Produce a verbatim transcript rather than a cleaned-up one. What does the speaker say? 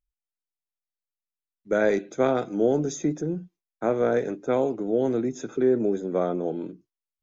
By twa moarnbesiten hawwe wy in tal gewoane lytse flearmûzen waarnommen.